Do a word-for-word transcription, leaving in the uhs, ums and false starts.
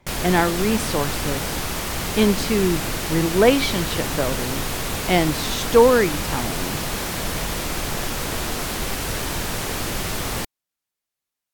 and our resources into relationship building and storytelling.